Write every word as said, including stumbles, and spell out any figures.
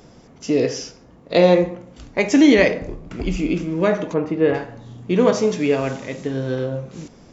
cheers. And actually right, if you if you want to consider ah, you know what, since we are at the